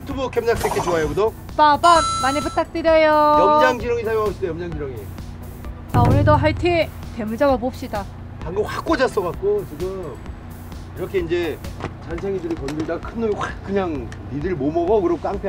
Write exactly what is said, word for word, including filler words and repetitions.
유튜브 캠장스테이크 좋아요 구독 빠밤 많이 부탁드려요. 염장지렁이 사용하고 있어요. 염장지렁이. 자 오늘도 화이팅! 대물 잡아봅시다. 방금 확 꽂았어갖고 지금 이렇게 이제 잔챙이들이 건들다 큰 놈이 확 그냥 니들 뭐 먹어? 그러고 깡패